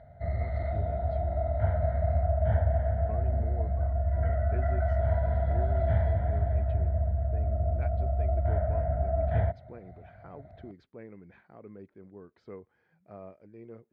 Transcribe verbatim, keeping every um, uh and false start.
To explain them and how to make them work. So, uh, Anina,